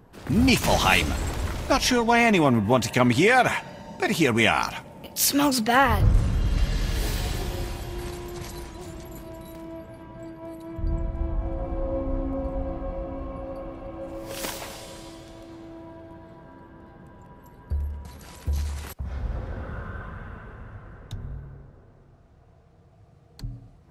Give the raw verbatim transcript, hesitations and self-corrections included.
Niflheim. Not sure why anyone would want to come here, but here we are. It smells bad.